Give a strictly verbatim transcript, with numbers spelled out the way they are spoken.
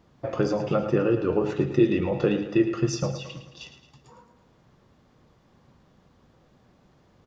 Elle présente l'intérêt de refléter les mentalités pré-scientifiques.